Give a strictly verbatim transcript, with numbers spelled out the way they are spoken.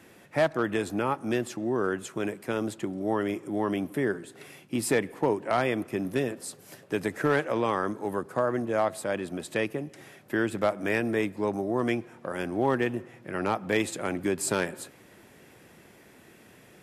Happer does not mince words when it comes to warming, warming fears. He said, quote, I am convinced that the current alarm over carbon dioxide is mistaken. Fears about man-made global warming are unwarranted and are not based on good science.